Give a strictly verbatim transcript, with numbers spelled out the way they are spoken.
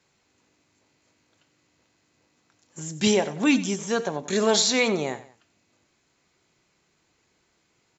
сбер выйди из этого приложения